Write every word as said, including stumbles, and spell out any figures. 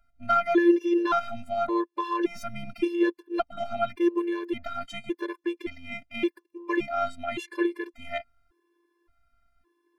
ناگالینڈ کی ناہموار اور پہاڑی زمین کی نقل و حمل کے بنیادی ڈھانچے کی ترقی کے لیے ایک بڑی آزمائش کھڑی کرتی ہے۔